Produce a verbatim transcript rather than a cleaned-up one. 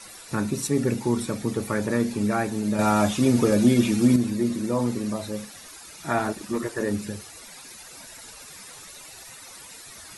tantissimi percorsi, appunto fare trekking, hiking da cinque, da dieci, quindici, venti km in base alle tue preferenze.